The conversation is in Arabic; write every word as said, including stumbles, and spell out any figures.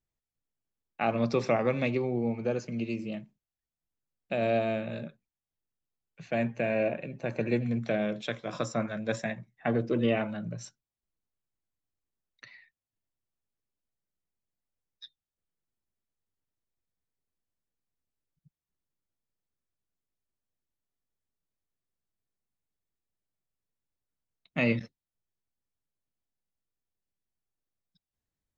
على ما توفر، عقبال ما يجيبوا مدرس انجليزي يعني. آه فانت انت كلمني انت بشكل خاص عن الهندسه، يعني حابب تقول لي ايه عن الهندسه؟ ايوه.